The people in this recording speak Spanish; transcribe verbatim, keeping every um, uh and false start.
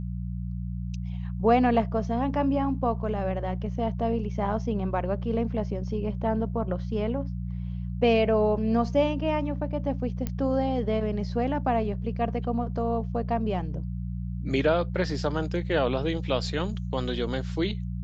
Bueno, las cosas han cambiado un poco, la verdad que se ha estabilizado, sin embargo aquí la inflación sigue estando por los cielos, pero no sé en qué año fue que te fuiste tú de, de Venezuela para yo explicarte cómo todo fue cambiando. Mira, precisamente que hablas de inflación, cuando yo me fui,